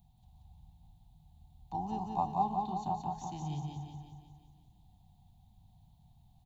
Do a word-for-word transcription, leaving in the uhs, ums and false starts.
Плыл по городу запах сирени.